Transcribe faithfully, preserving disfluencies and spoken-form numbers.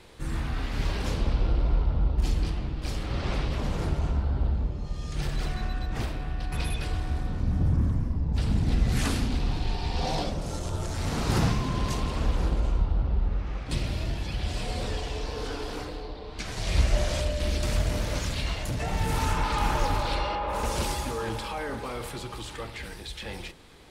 Physical structure is changing.